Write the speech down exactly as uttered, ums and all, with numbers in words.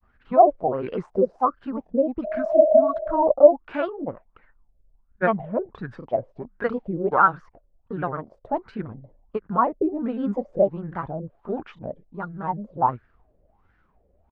Your boy is still fucky with me because he can't call okay work. Then Hampton suggested that if you would ask Lawrence Twentyman, it might be the means of saving that unfortunate young man's life.